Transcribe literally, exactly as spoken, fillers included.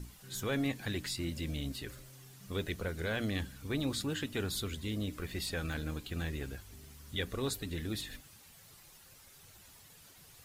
С вами Алексей Дементьев. В этой программе вы не услышите рассуждений профессионального киноведа. Я просто делюсь